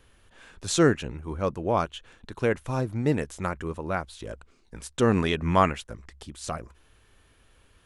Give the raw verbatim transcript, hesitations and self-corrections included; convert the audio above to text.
The surgeon, who held the watch, declared five minutes not to have elapsed yet, and sternly admonished them to keep silent.